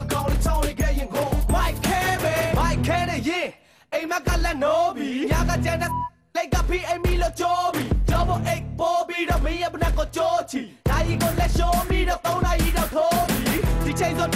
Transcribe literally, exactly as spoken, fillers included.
ကောင်းလေးချောင်းလေးကရင်ကိုမိုက်ခဲပဲမိုက်ခဲတဲ့ရင်အိမ်မကလက်နိုးပြီးညကကြမ်းတဲ့လိုက်ကဖီအိမ်မီလို့ကြိုးပြီး double eight ပိုးပြီးတော့မင်းရဲ့ဘနက်ကိုကြိုးချီဓာကြီးကိုလက်ရှုံးပြီးတော့သုံးနာရီတော့ထိုးပြီးဒီချိန်ဆို